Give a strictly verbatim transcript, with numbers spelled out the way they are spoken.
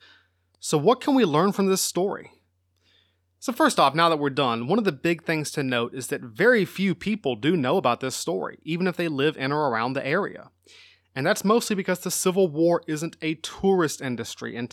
So what can we learn from this story? So first off, now that we're done, one of the big things to note is that very few people do know about this story, even if they live in or around the area. And that's mostly because the Civil War isn't a tourist industry, and